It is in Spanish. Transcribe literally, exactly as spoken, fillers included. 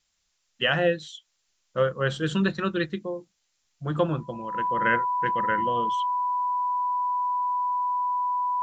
viajes, o, o es, es un destino turístico muy común, como recorrer, recorrer los,